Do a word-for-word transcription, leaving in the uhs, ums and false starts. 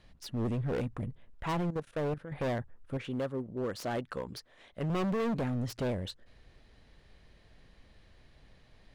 smoothing her apron, patting the fray of her hair, for she never wore side combs, and mumbling down the stairs.